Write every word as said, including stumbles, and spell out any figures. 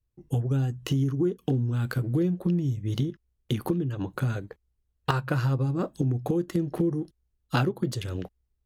obwatirwe omu mwaka gw'enkumi ibiri ikumi na mukaaga akahababa omu kooti enkuru arikugira ngu